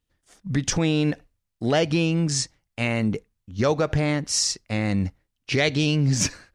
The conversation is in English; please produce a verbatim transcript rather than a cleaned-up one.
between leggings and yoga pants and jeggings